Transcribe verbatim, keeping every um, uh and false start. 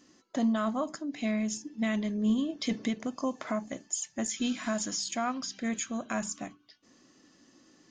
The novel compares Vanamee to biblical prophets, as he has a strong spiritual aspect.